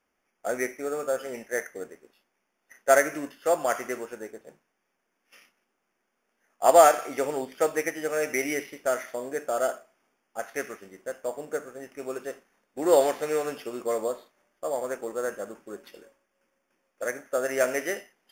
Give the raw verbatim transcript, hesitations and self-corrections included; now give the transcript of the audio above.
আমি ব্যক্তিগতভাবে তার সঙ্গে ইন্টারঅ্যাক্ট করে দেখেছি। তারা কিন্তু উৎসব মাটিতে বসে দেখেছেন। আবার এই যখন উৎসব দেখেছি, যখন আমি বেরিয়ে এসেছি, তার সঙ্গে তারা আজকের প্রসেনজিৎ, তার তখনকার প্রসেনজিৎকে বলেছে, বুড়ো আমার সঙ্গে মতন ছবি করো বস, সব আমাদের কলকাতার যাদবপুরের ছেলে। তারা কিন্তু তাদের ইয়াং এজে